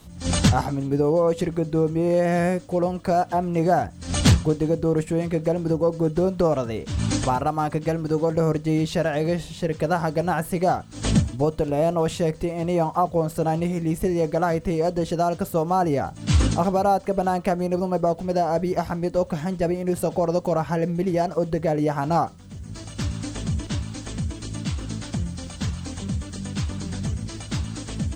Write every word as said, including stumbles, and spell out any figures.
axmed midoobe oo shir gudoomiyay kulanka amniga guddiga doorashooyinka galmudug oo godoon dooraday baarlamaanka galmudug oo la horjeeyay sharciga shirkadaha ganacsiga Puntland oo sheegtay in ay aqoonsanaan heliisadii galaaytay hay'adda shidaalka Soomaaliya akhbaraadka banaanka miinadu ma baa ku mid ah Abiy Ahmed oo ka hanjabay inuu soo kordo kor hal milyan oo dagaalyahana